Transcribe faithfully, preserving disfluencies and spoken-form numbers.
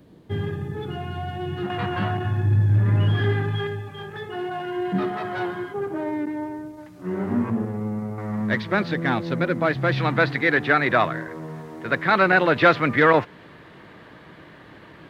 Expense account submitted by Special Investigator Johnny Dollar to the Continental Adjustment Bureau.